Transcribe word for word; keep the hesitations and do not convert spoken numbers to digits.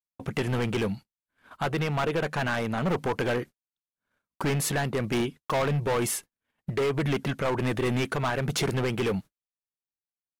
പ്പെട്ടിരുന്നുവെങ്കിലും അതിനെ മറികടക്കാനായെന്നാണ് റിപ്പോർട്ടുകൾ. Queensland M P Colin boys David little പ്രൌഡിനെതിരെ നീക്കം ആരംഭിച്ചിരുന്നുവെങ്കിലും